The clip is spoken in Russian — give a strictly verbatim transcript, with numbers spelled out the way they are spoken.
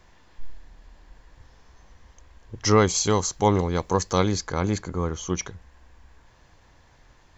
джой все вспомнил я просто алиска алиска говорю сучка